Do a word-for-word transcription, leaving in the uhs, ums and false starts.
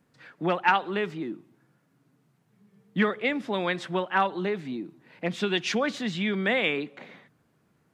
will outlive you. Your influence will outlive you. And so the choices you make